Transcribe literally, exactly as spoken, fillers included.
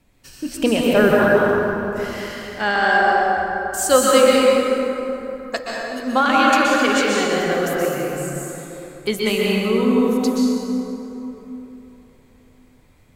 Just give me a third one. Uh, so they, uh, my interpretation of those things is they moved